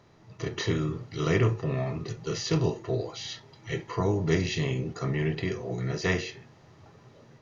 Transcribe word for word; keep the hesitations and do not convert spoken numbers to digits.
The two later formed the Civil Force, a pro-Beijing community organization.